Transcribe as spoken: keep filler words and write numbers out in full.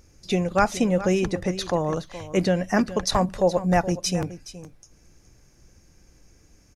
d'une raffinerie de pétrole et d'un important port maritime.